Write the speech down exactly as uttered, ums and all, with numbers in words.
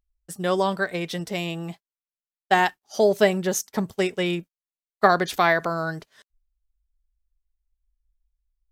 is no longer agenting. That whole thing just completely garbage fire burned.